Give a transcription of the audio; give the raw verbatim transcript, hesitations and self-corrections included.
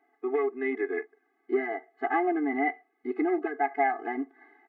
The world needed it. Yeah, so hang on a minute. You can all go back out then.